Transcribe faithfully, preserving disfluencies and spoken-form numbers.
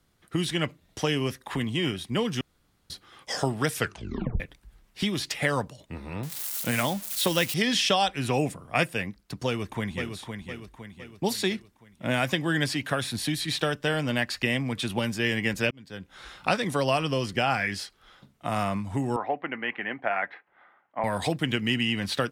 Who's going to play with Quinn Hughes? No, Julian was horrific. He was terrible. Mm-hmm. You know? So, like, his shot is over, I think, to play with Quinn Hughes. Play with Quinn Hughes. Play with Quinn Hughes. We'll see. I, mean, I think we're going to see Carson Soucy start there in the next game, which is Wednesday against Edmonton. I think for a lot of those guys um, who were hoping to make an impact or hoping to maybe even start